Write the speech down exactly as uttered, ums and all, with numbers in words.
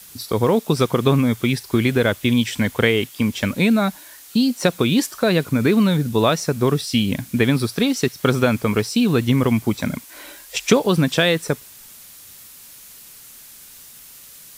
з того року закордонною поїздкою лідера Північної Кореї Кім Чен Іна. І ця поїздка, як не дивно, відбулася до Росії, де він зустрівся з президентом Росії Владимиром Путіним. Що означає ця